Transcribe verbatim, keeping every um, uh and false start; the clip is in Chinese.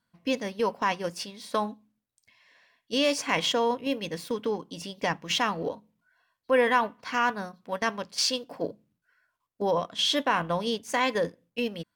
变得又快又轻松。爷爷采收玉米的速度已经赶不上我，为了让他呢不那么辛苦，我是把容易摘的玉米